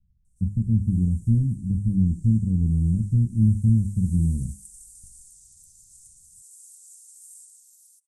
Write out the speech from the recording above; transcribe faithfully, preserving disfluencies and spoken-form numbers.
Esta configuración deja en el centro del enlace una zona jardinada.